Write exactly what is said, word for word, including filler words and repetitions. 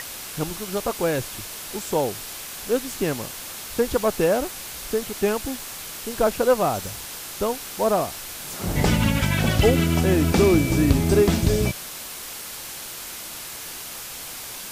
É a música do Jota Quest. O Sol. Mesmo esquema. Sente a batera, sente o tempo, encaixa a levada. Então, bora lá. Um, dois e três e...